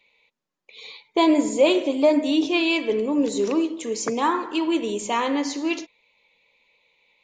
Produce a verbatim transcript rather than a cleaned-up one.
Tanezzayt, llan-d yikayaden n umezruy n tussna i wid yesɛan aswir